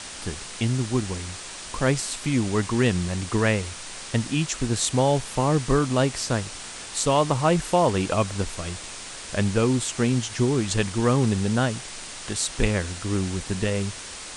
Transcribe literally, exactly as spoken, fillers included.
In the woodwave, Christ's few were grim and grey, and each with a small, far bird-like sight saw the high folly of the fight. And though strange joys had grown in the night, despair grew with the day.